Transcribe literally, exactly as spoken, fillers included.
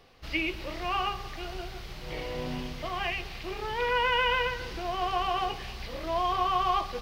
Die Franke, ein fremder Trott